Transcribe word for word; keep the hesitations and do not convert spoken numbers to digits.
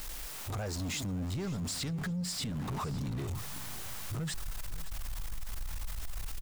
Праздничным делом стенка на стенку ходили.